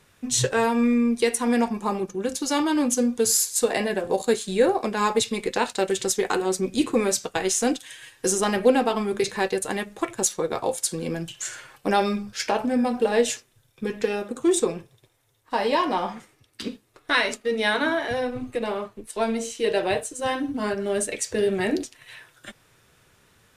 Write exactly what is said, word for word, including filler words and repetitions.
Und ähm, jetzt haben wir noch ein paar Module zusammen und sind bis zu Ende der Woche hier. Und da habe ich mir gedacht, dadurch, dass wir alle aus dem E-Commerce-Bereich sind, ist es eine wunderbare Möglichkeit, jetzt eine Podcast-Folge aufzunehmen. Und dann starten wir mal gleich mit der Begrüßung. Hi Jana. Hi, ich bin Jana. Ähm, genau, ich freue mich, hier dabei zu sein. Mal ein neues Experiment.